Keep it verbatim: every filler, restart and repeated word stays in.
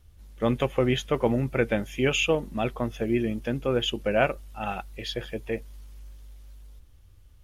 Pronto fue visto como un pretencioso, mal concebido intento de superar a S G T